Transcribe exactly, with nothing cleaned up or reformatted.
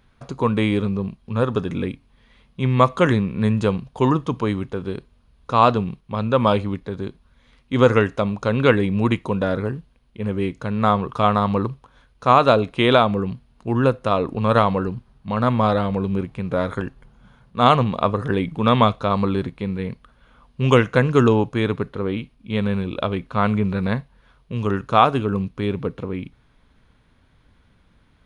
பார்த்து கொண்டே இருந்தும் உணர்வதில்லை. இம்மக்களின் நெஞ்சம் கொழுத்து போய்விட்டது, காதும் மந்தமாகிவிட்டது. இவர்கள் தம் கண்களை மூடிக்கொண்டார்கள். எனவே கண்ணாமல் காணாமலும் காதால் கேளாமலும் உள்ளத்தால் உணராமலும் மனம் மாறாமலும் இருக்கின்றார்கள். நானும் அவர்களை குணமாக்காமல் இருக்கின்றேன். உங்கள் கண்களோ பேறு பெற்றவை, ஏனெனில் அவை காண்கின்றன. உங்கள் காதுகளும் பேறு பெற்றவை,